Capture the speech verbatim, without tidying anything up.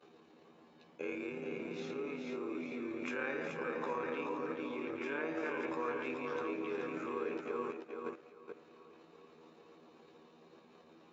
Okay, so you you drive according you drive according to the road.